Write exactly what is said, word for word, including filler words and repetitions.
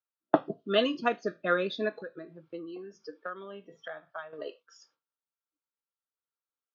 Many types of aeration equipment have been used to thermally destratify lakes.